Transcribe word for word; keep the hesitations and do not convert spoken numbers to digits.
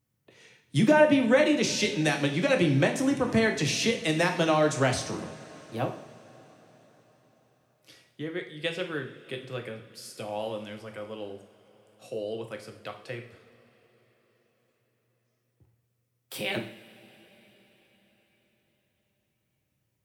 You gotta be ready to shit in that, you gotta be mentally prepared to shit in that Menards restroom. Yep. You ever, you guys ever get into like a stall and there's like a little hole with like some duct tape? Can't.